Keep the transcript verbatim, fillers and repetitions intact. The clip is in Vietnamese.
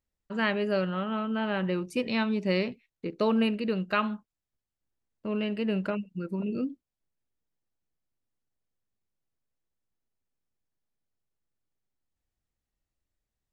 áo dài bây giờ nó, nó, nó là đều chiết eo như thế để tôn lên cái đường cong, tôn lên cái đường cong của người phụ nữ.